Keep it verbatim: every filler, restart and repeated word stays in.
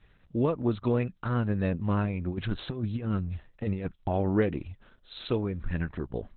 what was going on in that mind which was so young and yet already so impenetrable.